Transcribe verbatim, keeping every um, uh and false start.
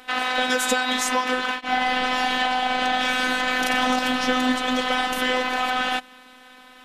And this time he's smothered. Jones in the backfield.